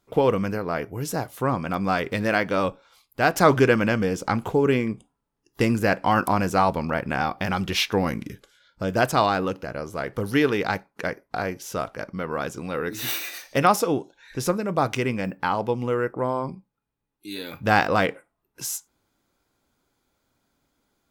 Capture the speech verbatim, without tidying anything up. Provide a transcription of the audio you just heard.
quote them and they're like, where's that from? And I'm like, and then I go, that's how good Eminem is. I'm quoting things that aren't on his album right now and I'm destroying you. Like, that's how I looked at it. I was like, but really, I I, I suck at memorizing lyrics. And also, there's something about getting an album lyric wrong. Yeah. That, like,